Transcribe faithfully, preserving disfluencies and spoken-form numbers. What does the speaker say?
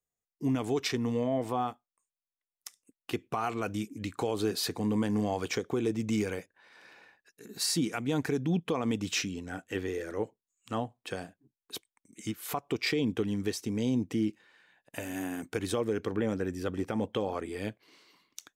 una voce nuova che parla di, di cose secondo me nuove, cioè quelle di dire sì, abbiamo creduto alla medicina, è vero, no? Cioè il fatto cento, gli investimenti eh, per risolvere il problema delle disabilità motorie